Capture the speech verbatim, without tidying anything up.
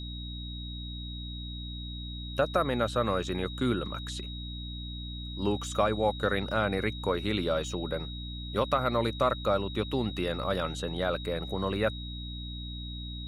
Tätä minä sanoisin jo kylmäksi. Luke Skywalkerin ääni rikkoi hiljaisuuden, jota hän oli tarkkaillut jo tuntien ajan sen jälkeen, kun oli jät...